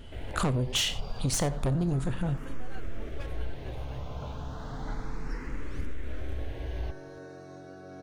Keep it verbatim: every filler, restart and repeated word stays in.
Courage, he said, bending over her.